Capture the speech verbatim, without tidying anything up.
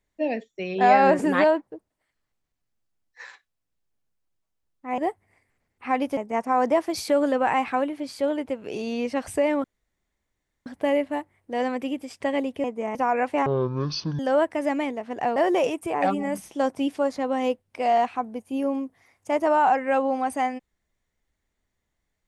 بس هي اه معايا. بالظبط. عادة. حاولي تت- هتعوديها في الشغل بقى، حاولي في الشغل تبقي شخصية مختلفة. لو لما تيجي تشتغلي كده يعني تعرفي على ناس اللي هو كزمالة في الأول. لو لقيتي عادي أو ناس لطيفة شبهك، آه، حبيتيهم، ساعتها بقى قربوا مثلا